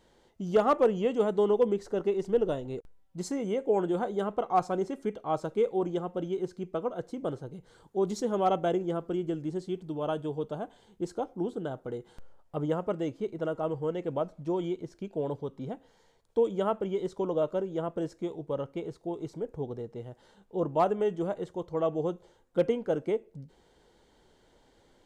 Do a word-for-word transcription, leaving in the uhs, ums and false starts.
यहाँ पर ये जो है दोनों को मिक्स करके इसमें लगाएंगे, जिससे ये कोण जो है यहाँ पर आसानी से फिट आ सके और यहाँ पर ये इसकी पकड़ अच्छी बन सके, और जिससे हमारा बैरिंग यहाँ पर ये जल्दी से सीट दोबारा जो होता है इसका लूज ना पड़े। अब यहाँ पर देखिए इतना काम होने के बाद जो ये इसकी कोण होती है, तो यहाँ पर ये इसको लगाकर यहाँ पर इसके ऊपर रख के इसको इसमें ठोक देते हैं, और बाद में जो है इसको थोड़ा बहुत कटिंग करके